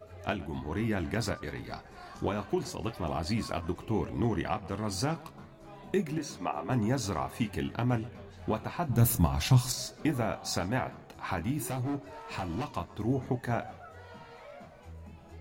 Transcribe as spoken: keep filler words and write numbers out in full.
الجمهورية الجزائرية. ويقول صديقنا العزيز الدكتور نوري عبد الرزاق: اجلس مع من يزرع فيك الأمل، وتحدث مع شخص إذا سمعت حديثه حلقت روحك